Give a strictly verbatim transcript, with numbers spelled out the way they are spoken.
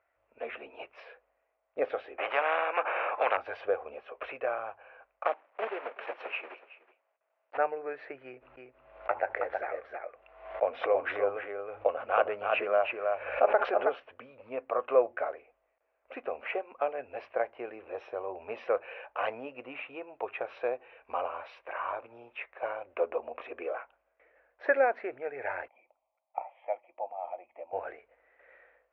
nežli nic. Něco si vydělám, ona ze svého něco přidá a budeme přece živit. Namluvil si ji a také vzal. vzal. On sloužil, žil, ona nádeničila a tak se dost bídně protloukali. Přitom všem ale nestratili veselou mysl, ani když jim po čase malá strávníčka do domu přibyla. Sedláci je měli rádi a selky pomáhali, kde mohli.